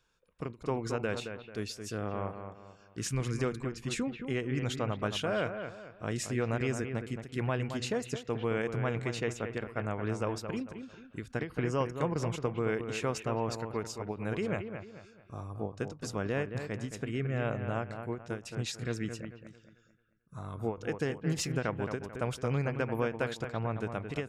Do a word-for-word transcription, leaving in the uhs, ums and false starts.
продуктовых задач. То есть, если нужно сделать какую-то фичу, и видно, что она большая, а если ее нарезать на какие-то такие маленькие части, чтобы эта маленькая часть, во-первых, она вылезала в спринт, и, во-вторых, вылезала таким образом, чтобы еще оставалось какое-то свободное время, вот, это позволяет находить время на какое-то техническое развитие. А, вот, это не всегда работает, потому что, ну, иногда бывает так, что команды там пере